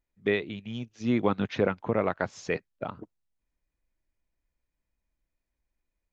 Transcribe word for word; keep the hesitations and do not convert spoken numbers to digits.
Beh, inizi quando c'era ancora la cassetta.